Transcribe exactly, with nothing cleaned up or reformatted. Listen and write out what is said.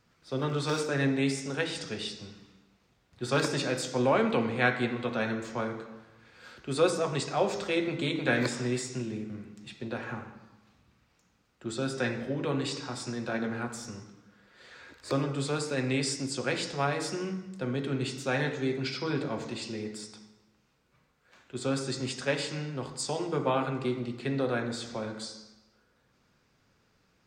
sondern du sollst deinen Nächsten recht richten. Du sollst nicht als Verleumder umhergehen unter deinem Volk. Du sollst auch nicht auftreten gegen deines Nächsten Leben. Ich bin der Herr. Du sollst deinen Bruder nicht hassen in deinem Herzen, sondern du sollst deinen Nächsten zurechtweisen, damit du nicht seinetwegen Schuld auf dich lädst. Du sollst dich nicht rächen, noch Zorn bewahren gegen die Kinder deines Volks.